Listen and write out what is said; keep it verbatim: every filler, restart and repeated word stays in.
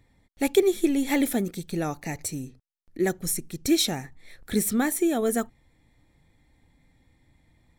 Lakini hili halifanyiki kila wakati. La kusikitisha, Krismasi yaweza